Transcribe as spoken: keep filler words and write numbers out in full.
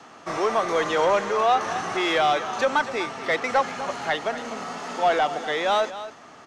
Với mọi người nhiều hơn nữa thì uh, trước mắt thì cái TikTok Khánh vẫn gọi là một cái uh,